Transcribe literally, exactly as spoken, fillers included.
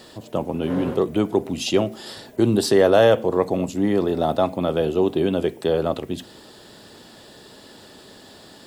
Donc, on a eu une, deux propositions, une de C L R pour reconduire l'entente qu'on avait eux autres et une avec euh, l'entreprise.